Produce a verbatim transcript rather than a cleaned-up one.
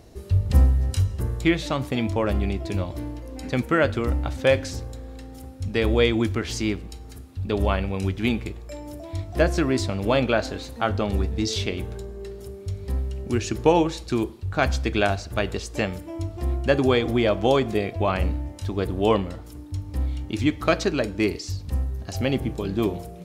Here's something important you need to know. Temperature affects the way we perceive the wine when we drink it. That's the reason wine glasses are done with this shape. We're supposed to catch the glass by the stem. That way we avoid the wine to get warmer. If you catch it like this, as many people do,